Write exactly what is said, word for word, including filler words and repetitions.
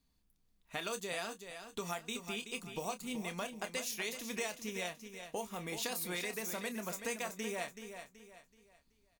Hello ਜਯਾ, ਤੁਹਾਡੀ ਧੀ ਇੱਕ ਬਹੁਤ ਹੀ ਨਿਮਰ ਅਤੇ ਸ਼੍ਰੇਸ਼ਠ ਵਿਦਿਆਰਥੀ ਹੈ। ਉਹ ਹਮੇਸ਼ਾ ਸਵੇਰੇ ਦੇ ਸਮੇਂ ਨਮਸਤੇ ਕਰਦੀ ਹੈ।